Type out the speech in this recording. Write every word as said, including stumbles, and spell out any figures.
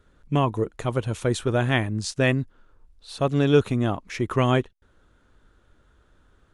Margaret covered her face with her hands. Then, suddenly looking up, she cried,